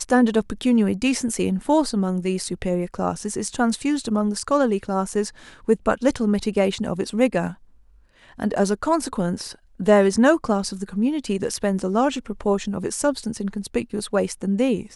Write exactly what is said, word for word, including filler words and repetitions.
standard of pecuniary decency in force among these superior classes is transfused among the scholarly classes with but little mitigation of its rigour, and as a consequence there is no class of the community that spends a larger proportion of its substance in conspicuous waste than these.